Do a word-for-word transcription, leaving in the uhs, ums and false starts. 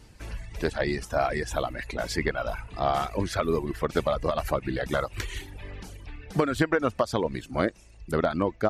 Entonces ahí está, ahí está la mezcla. Así que nada, uh, un saludo muy fuerte para toda la familia, claro. Bueno, siempre nos pasa lo mismo, ¿eh? De verdad, no,